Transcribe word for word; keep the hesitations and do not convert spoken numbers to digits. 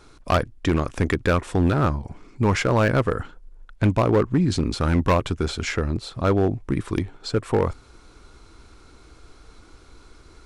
I do not think it doubtful now, nor shall I ever, and by what reasons I am brought to this assurance I will briefly set forth.